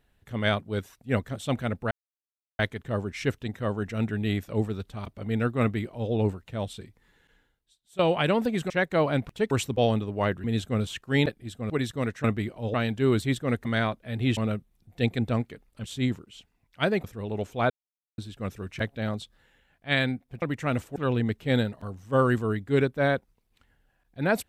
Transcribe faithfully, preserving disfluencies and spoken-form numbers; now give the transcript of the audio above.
come out with, you know, some kind of bracket coverage, shifting coverage underneath, over the top. I mean, they're going to be all over Kelce. So I don't think he's going to Pacheco and particularly force the ball into the wide. I mean, he's going to screen it. He's going to, what he's going to try to be try and do is he's going to come out and he's going to dink and dunk it. Receivers. I think he'll throw a little flat. He's going to throw checkdowns. And potentially trying to force early McKinnon are very, very good at that. And that's